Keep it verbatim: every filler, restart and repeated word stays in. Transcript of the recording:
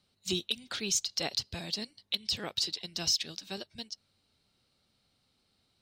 The increased debt burden interrupted industrial development